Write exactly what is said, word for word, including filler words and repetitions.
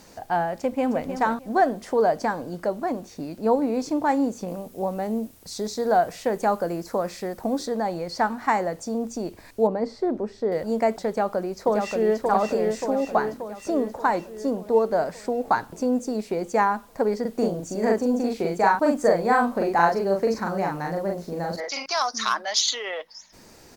呃，这篇文章问出了这样一个问题：由于新冠疫情，我们实施了社交隔离措施，同时呢也伤害了经济，我们是不是应该社交隔离措施早点舒缓，尽快尽多的舒缓？经济学家，特别是顶级的经济学家，会怎样回答这个非常两难的问题呢？这个调查呢是